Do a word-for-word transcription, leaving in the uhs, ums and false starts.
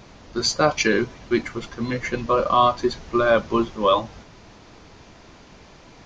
The statue, which was commissioned by artist Blair Buswell.